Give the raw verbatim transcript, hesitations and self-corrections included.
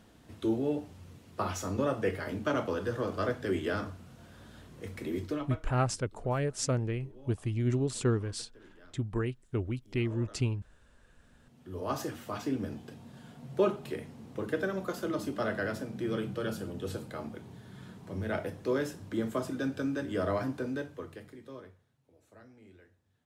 estuvo pasando las de Caín para poder derrotar a este villano. Escribiste una... We passed a quiet Sunday with the usual service to break the weekday routine. Lo hace fácilmente. ¿Por qué? ¿Por qué tenemos que hacerlo así para que haga sentido la historia según Joseph Campbell? Pues mira, esto es bien fácil de entender y ahora vas a entender por qué escritores como Frank Miller,